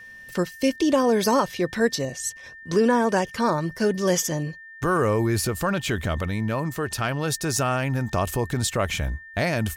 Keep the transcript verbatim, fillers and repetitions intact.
For fifty dollars off your purchase, Blue Nile dot com, code LISTEN. Burrow is a furniture company known for timeless design and thoughtful construction, and